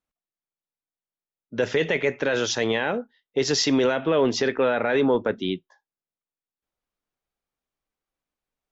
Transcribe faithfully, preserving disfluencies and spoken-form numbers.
De fet, aquest traç o senyal és assimilable a un cercle de radi molt petit.